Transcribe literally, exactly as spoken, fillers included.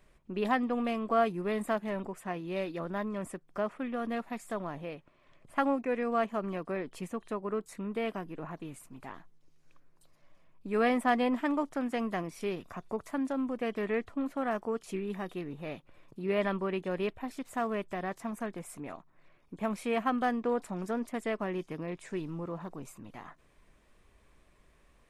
미 한동맹과 유엔사 회원국 사이의 연합연습과 훈련을 활성화해 상호교류와 협력을 지속적으로 증대해 가기로 합의했습니다. 유엔사는 한국전쟁 당시 각국 참전부대들을 통솔하고 지휘하기 위해 유엔 안보리 결의 팔십사 호에 따라 창설됐으며 평시 한반도 정전체제 관리 등을 주 임무로 하고 있습니다.